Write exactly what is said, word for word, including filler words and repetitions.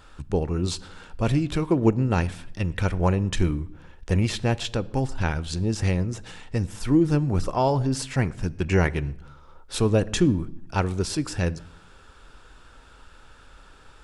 boulders, but he took a wooden knife and cut one in two. Then he snatched up both halves in his hands and threw them with all his strength at the dragon, so that two out of the six heads